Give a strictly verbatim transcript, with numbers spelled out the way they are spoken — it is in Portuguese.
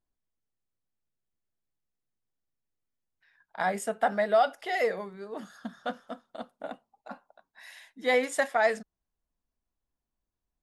Aí você tá melhor do que eu, viu? E aí você faz